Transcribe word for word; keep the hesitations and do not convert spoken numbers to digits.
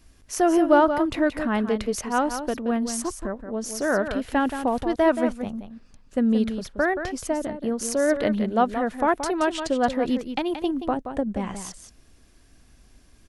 So he welcomed her kindly to his house, but when supper was served, he found fault with everything. The meat was burnt, he said, and ill-served, and he loved her far too much to let her eat anything but the best.